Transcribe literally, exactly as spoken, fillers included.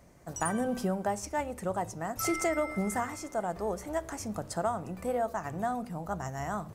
많은 비용과 시간이 들어가지만 실제로 공사하시더라도 생각하신 것처럼 인테리어가 안 나온 경우가 많아요.